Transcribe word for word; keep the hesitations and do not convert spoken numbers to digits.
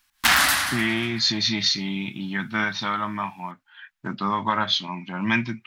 Sí, sí, sí, sí, y yo te deseo lo mejor de todo corazón. Realmente